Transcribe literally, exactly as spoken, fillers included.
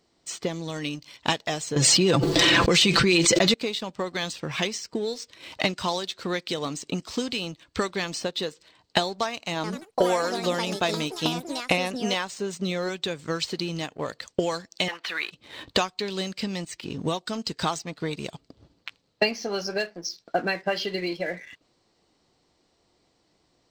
STEM learning at S S U, where she creates educational programs for high schools and college curriculums, including programs such as L by M, or Learning by Making, and NASA's Neurodiversity Network, or N three. Doctor Lynn Kaminsky, welcome to Cosmic Radio. Thanks, Elizabeth. It's my pleasure to be here.